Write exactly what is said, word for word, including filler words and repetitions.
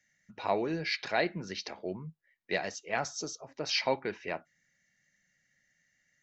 Paul streiten sich darum, wer als erstes auf das Schaukelpferd